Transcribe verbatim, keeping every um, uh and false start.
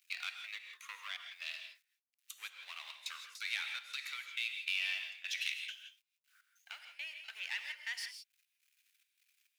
yeah, in the program that with one-on-one service. So yeah, mostly coaching and education. Okay, okay, I'm gonna ask